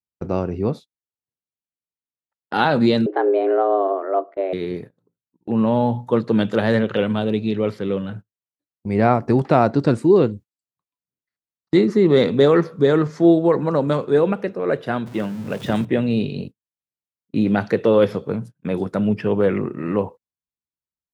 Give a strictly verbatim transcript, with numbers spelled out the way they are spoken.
Libertadores, ¿y vos? Ah, viendo también lo lo que unos cortometrajes del Real Madrid y el Barcelona. Mirá, ¿te gusta te gusta el fútbol? Sí, sí, ve veo el veo el fútbol, bueno, me veo más que todo la Champions, la Champions y y más que todo eso, pues, me gusta mucho ver los